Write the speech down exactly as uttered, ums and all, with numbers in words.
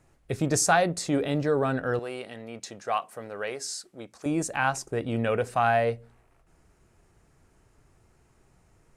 If you decide to end your run early and need to drop from the race, we please ask that you notify